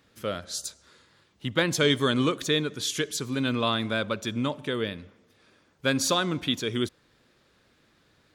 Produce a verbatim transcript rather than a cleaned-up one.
first. He bent over and looked in at the strips of linen lying there, but did not go in. Then Simon Peter, who was